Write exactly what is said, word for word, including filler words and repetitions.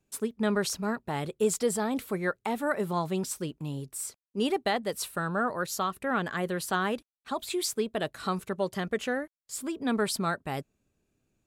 Sleep Number Smart Bed is designed for your ever-evolving sleep needs. Need a bed that's firmer or softer on either side? Helps you sleep at a comfortable temperature? Sleep Number Smart Bed